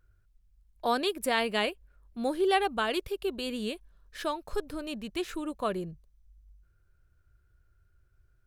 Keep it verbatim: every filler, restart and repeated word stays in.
অনেক জায়গায় মহিলারা বাড়ি থেকে বেরিয়ে শঙ্খধ্বনি দিতে শুরু করেন।